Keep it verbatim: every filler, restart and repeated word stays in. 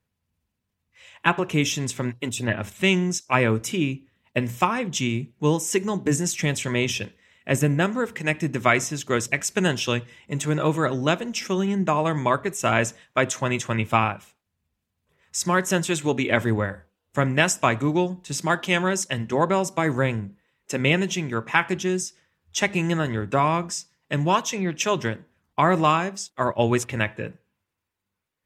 Applications from Internet of Things, I O T, and five G will signal business transformation as the number of connected devices grows exponentially into an over eleven trillion dollars market size by twenty twenty-five. Smart sensors will be everywhere, from Nest by Google to smart cameras and doorbells by Ring, to managing your packages, checking in on your dogs, and watching your children. Our lives are always connected.